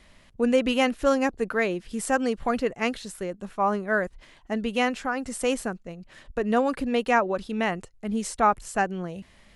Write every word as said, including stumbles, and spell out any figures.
When they began filling up the grave, he suddenly pointed anxiously at the falling earth and began trying to say something, but no one could make out what he meant, and he stopped suddenly.